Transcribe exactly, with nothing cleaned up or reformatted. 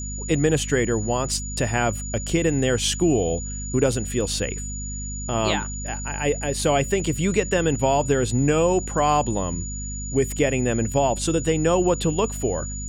administrator wants to have a kid in their school who doesn't feel safe. Um, yeah. I, I, so I think if you get them involved, there is no problem with getting them involved so that they know what to look for.